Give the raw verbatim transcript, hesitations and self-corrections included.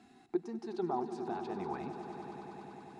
But didn't it amount to that anyway?